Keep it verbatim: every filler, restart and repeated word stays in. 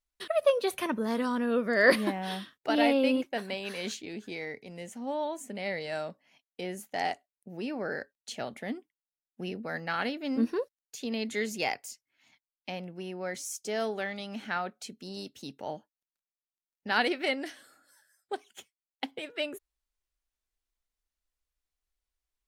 Everything just kind of bled on over. Yeah. But I Yay. think the main issue here in this whole scenario is that we were children. We were not even hmm teenagers yet. And we were still learning how to be people. Not even like anything